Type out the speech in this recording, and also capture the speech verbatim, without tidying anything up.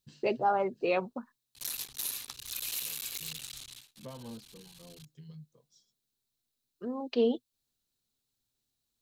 Se acaba el tiempo. Vamos con una última entonces. Ok.